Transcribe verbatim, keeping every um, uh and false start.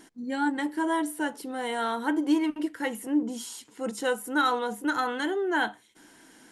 Ya ne kadar saçma ya. Hadi diyelim ki kayısının diş fırçasını almasını anlarım da